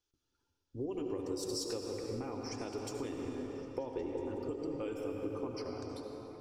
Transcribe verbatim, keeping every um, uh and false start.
Warner Brothers discovered Mauch had a twin, Bobby, and put them both under contract.